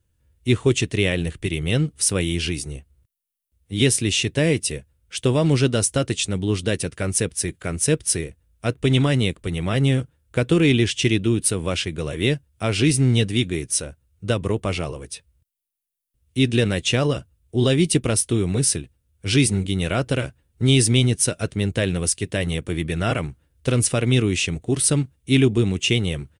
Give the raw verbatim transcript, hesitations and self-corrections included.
и хочет реальных перемен в своей жизни. Если считаете, что вам уже достаточно блуждать от концепции к концепции, от понимания к пониманию, которые лишь чередуются в вашей голове, а жизнь не двигается, добро пожаловать. И для начала уловите простую мысль: жизнь генератора не изменится от ментального скитания по вебинарам, трансформирующим курсам и любым учениям,